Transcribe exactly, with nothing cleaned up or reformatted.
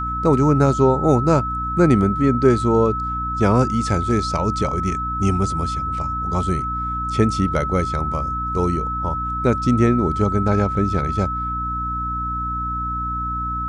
那我就问他说，哦，那那你们面对说想要遗产税少缴一点，你有没有什么想法？我告诉你，千奇百怪想法都有。那今天我就要跟大家分享一下